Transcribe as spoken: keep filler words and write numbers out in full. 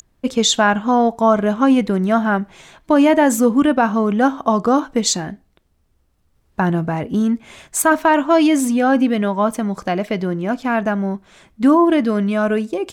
کشورها و قاره‌های دنیا هم باید از ظهور بهاءالله آگاه بشن. بنابراین سفرهای زیادی به نقاط مختلف دنیا کردم و دور دنیا رو یک